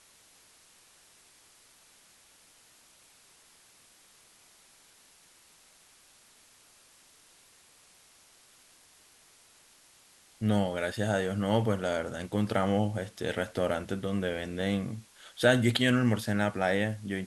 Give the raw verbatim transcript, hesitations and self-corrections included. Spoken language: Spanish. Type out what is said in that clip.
No, gracias a Dios no, pues la verdad encontramos este restaurantes donde venden, o sea, yo es que yo no almorcé en la playa, yo